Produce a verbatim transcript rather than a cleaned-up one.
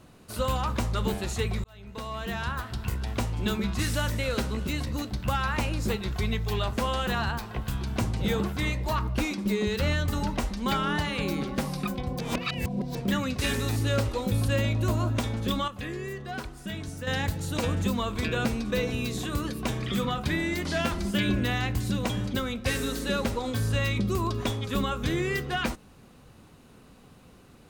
Só, mas você chega e vai embora. Não me diz adeus, não diz goodbye. Sai de fino e pula fora. E eu fico aqui querendo mais. Não entendo o seu conceito de uma vida sem sexo, de uma vida em beijos, de uma vida sem nexo. Não entendo o seu conceito de uma vida